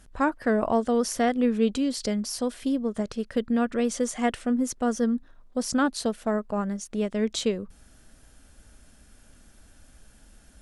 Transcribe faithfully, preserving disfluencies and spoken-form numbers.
Parker, although sadly reduced and so feeble that he could not raise his head from his bosom, was not so far gone as the other two.